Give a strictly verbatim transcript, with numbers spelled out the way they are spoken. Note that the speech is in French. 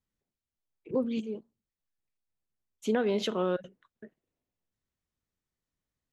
Obligé. Sinon, bien sûr, euh,